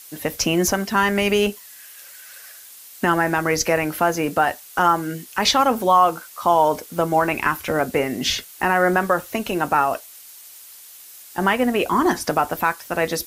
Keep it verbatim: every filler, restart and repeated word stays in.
fifteen sometime maybe. Now my memory's getting fuzzy, but um, I shot a vlog called The Morning After a Binge. And I remember thinking about, am I going to be honest about the fact that I just